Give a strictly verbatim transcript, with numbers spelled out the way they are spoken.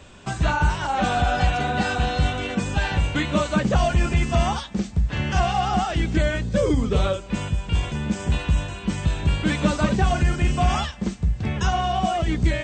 Because I told you before, no, you can't do that. Because I told you before, oh, you can't.